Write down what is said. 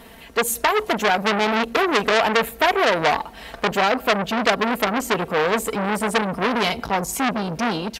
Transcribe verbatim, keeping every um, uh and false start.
despite the drug remaining illegal under federal law. The drug from G W Pharmaceuticals uses an ingredient called C B D to